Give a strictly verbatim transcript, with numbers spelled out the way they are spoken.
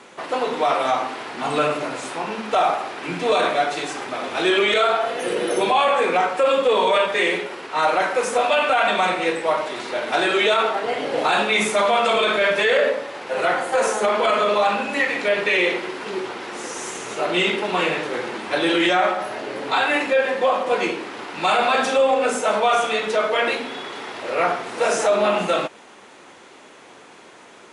తమ ద్వారా మనల్ని తన సొంత ఇంటి వారిగా చేసుకున్నారు. హల్లెలూయా. కుమారుడి రక్తంతో అంటే ఆ రక్త సంబంధాన్ని మనకి ఏర్పాటు చేశాడు. హల్లెలూయా. అన్ని సంబంధముల కంటే రక్త సంబంధము అన్నిటికంటే సమీపమైనటువంటి. హల్లెలూయా. అన్నిటికంటే గొప్పది. మన మధ్యలో ఉన్న సహవాసం ఏం చెప్పండి? రక్త సంబంధం.